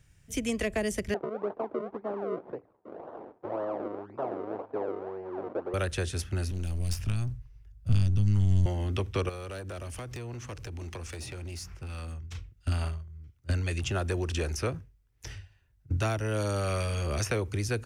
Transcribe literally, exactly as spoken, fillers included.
dintre care se crede fără ceea ce spuneți dumneavoastră. Domnul doctor Raed Arafat e un foarte bun profesionist în medicina de urgență, dar asta e o criză